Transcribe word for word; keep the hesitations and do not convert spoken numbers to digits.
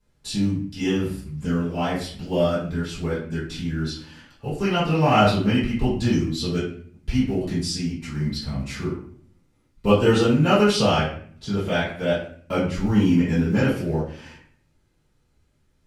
to give their life's blood, their sweat, their tears, hopefully not their lives, but many people do, so that people can see dreams come true. But there's another side to the fact that a dream in the metaphor